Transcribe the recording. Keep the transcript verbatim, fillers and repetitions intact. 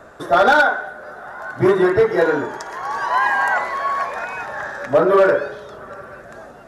ಸ್ಥಾನ ಬಿಜೆಪಿ ಗೆಲ್ಲಲಿ. ಬಂಧುಗಳೇ,